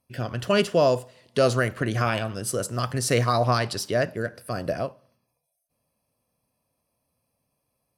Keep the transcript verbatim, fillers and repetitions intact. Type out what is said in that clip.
come. And twenty twelve does rank pretty high on this list. I'm not going to say how high just yet. You're going to have to find out.